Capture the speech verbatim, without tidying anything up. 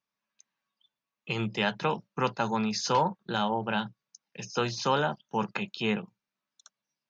En teatro protagonizó la obra "Estoy sola porque quiero".